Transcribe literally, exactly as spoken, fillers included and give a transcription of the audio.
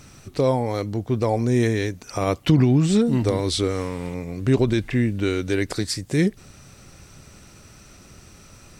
Temps, beaucoup d'années à Toulouse, mmh. dans un bureau d'études d'électricité.